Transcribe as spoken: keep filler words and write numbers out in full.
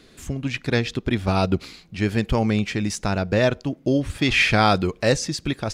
fundo de crédito privado, de eventualmente ele estar aberto ou fechado. Essa explicação